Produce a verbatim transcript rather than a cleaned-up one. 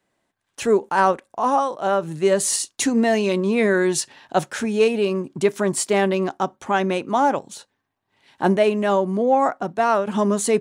throughout all of this two million years of creating different standing up primate models. And they know more about Homo sapiens